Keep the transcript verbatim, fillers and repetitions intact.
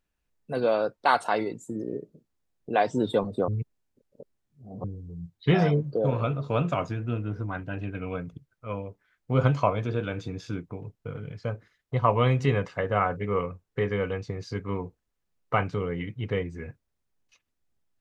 那个大财源是来势汹汹。嗯，其实我很我很早其实真的是蛮担心这个问题，哦，我也很讨厌这些人情世故，对不对？像你好不容易进了台大，结果被这个人情世故绊住了一一辈子。